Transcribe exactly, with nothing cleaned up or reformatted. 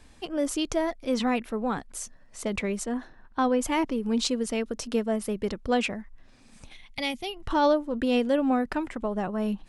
Lisita is right for once, said Teresa, always happy when she was able to give us a bit of pleasure. And I think Paula will be a little more comfortable that way.